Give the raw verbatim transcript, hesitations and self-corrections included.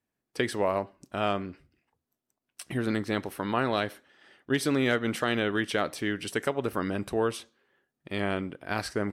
takes a while. Um, here's an example from my life. Recently, I've been trying to reach out to just a couple different mentors and ask them